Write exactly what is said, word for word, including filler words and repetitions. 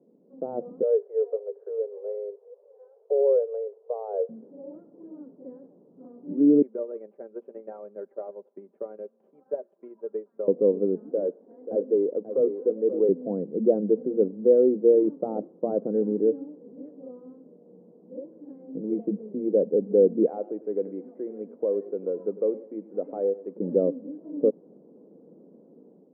Fast start here from the crew in lane four and lane five. Really building and transitioning now in their travel speed, trying to keep that speed that they've built over the start as they approach the midway point. Again, this is a very, very fast five hundred meter. And we should see that the, the, the athletes are going to be extremely close and the, the boat speed to the highest it can go. So